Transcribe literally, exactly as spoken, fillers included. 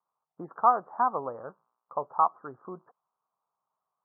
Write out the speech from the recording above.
These cards have a layer called Top three Food Pairs.